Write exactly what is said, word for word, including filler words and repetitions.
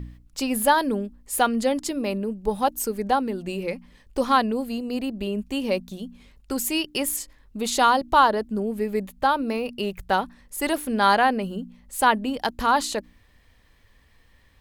ਚੀਜ਼ਾਂ ਨੂੰ ਸਮਝਣ 'ਚ ਮੈਨੂੰ ਬਹੁਤ ਸੁਵਿਧਾ ਮਿਲਦੀ ਹੈ, ਤੁਹਾਨੂੰ ਵੀ ਮੇਰੀ ਬੇਨਤੀ ਹੈ ਕਿ ਤੁਸੀਂ ਇਸ ਵਿਸ਼ਾਲ ਭਾਰਤ ਨੂੰ ਵਿਵਿਧਤਾ ਮੇਂ ਏਕਤਾ ਸਿਰਫ਼ ਨਾਅਰਾ ਨਹੀਂ, ਸਾਡੀ ਅਥਾਹ ਸ਼ਕਤੀ